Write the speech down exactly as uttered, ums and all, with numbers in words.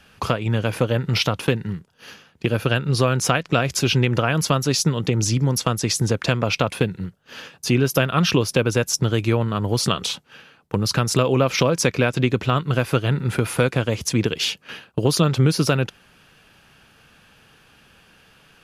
Ukraine-Referenden stattfinden. Die Referenden sollen zeitgleich zwischen dem dreiundzwanzigsten und dem siebenundzwanzigsten September stattfinden. Ziel ist ein Anschluss der besetzten Regionen an Russland. Bundeskanzler Olaf Scholz erklärte die geplanten Referenden für völkerrechtswidrig. Russland müsse seine